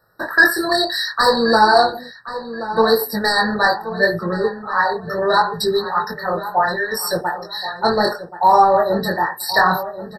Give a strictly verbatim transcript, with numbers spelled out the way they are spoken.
Personally, I love, I love Boyz two Men, like the group. I grew up doing a cappella choirs, so like I'm like all into that stuff.